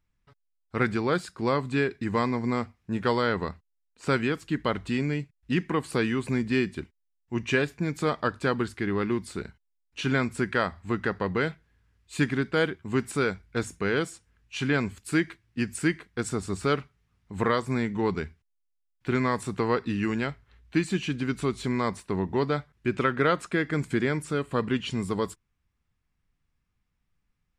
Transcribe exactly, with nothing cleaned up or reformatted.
Родилась Клавдия Ивановна Николаева, советский партийный и профсоюзный деятель, участница Октябрьской революции, член ЦК ВКПБ, секретарь ВЦ СПС, член ВЦИК и ЦИК СССР в разные годы. тринадцатого июня тысяча девятьсот семнадцатого года Петроградская конференция фабрично-заводских